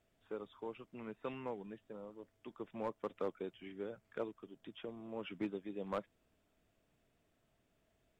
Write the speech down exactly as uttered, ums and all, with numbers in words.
се разхождат, но не съм много. Наистина, тук в моя квартал, където живея, казвам, като тичам, може би да видя максимум